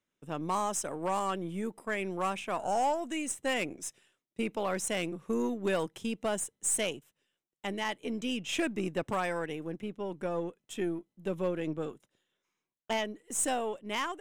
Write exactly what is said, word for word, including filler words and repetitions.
with Hamas, Iran, Ukraine, Russia, all these things, people are saying, who will keep us safe? And that indeed should be the priority when people go to the voting booth. And so now